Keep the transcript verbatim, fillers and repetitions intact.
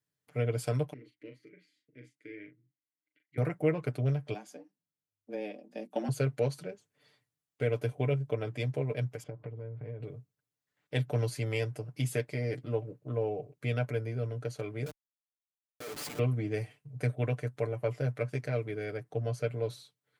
Regresando con los postres, este, yo recuerdo que tuve una clase de de cómo hacer postres, pero te juro que con el tiempo lo empecé a perder el el conocimiento, y sé que lo lo bien aprendido nunca se olvida, pero sí lo olvidé. Te juro que por la falta de práctica olvidé de cómo hacerlos